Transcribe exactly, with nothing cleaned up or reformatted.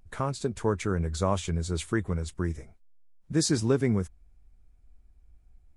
Constant torture and exhaustion is as frequent as breathing. This is living with